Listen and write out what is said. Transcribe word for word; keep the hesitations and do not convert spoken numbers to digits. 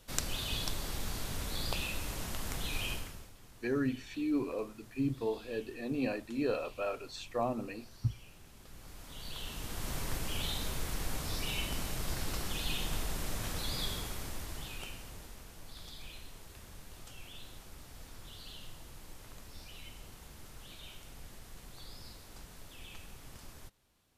Very few of the people had any idea about astronomy.